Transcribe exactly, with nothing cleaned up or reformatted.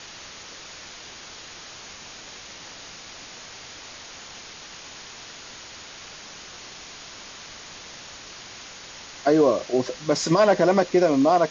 ايوه وف... بس معنى كلامك كده، من معنى